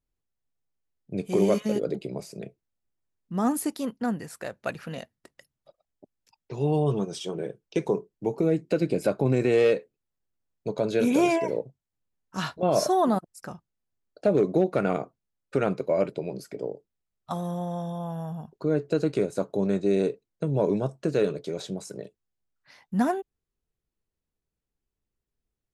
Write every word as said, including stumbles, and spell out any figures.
寝っ転がったりはでへえ。きますね。満席なんですか？やっぱり船って。どうなんでしょうね。結構僕が行った時は雑魚寝での感じだったんでええ。すけど、あ、まあ、そうなんですか。多分豪華なプランとかあると思うんですけど、ああ。僕が行った時は雑魚寝で、でもまあ埋まってたような気がしますね。なん